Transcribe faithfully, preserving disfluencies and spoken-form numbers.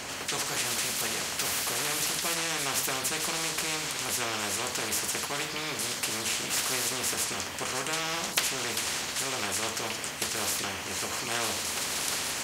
To v každém případě. To v každém případě na stránce ekonomiky zelené zlato je vysoce kvalitní, díky nižší sklizni se snad prodá, čili zelené zlato je to jasné, je to chmel.